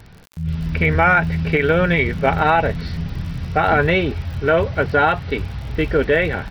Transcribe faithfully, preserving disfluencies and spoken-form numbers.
כמעט כלוני בארץ, ואני לא עזבתי פקודיה.